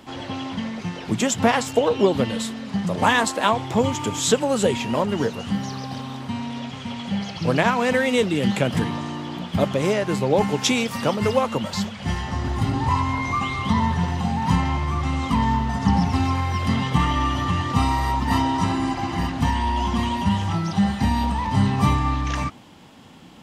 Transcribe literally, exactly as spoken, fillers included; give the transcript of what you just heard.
We just passed Fort Wilderness, the last outpost of civilization on the river. We're now entering Indian country. Up ahead is the local chief coming to welcome us.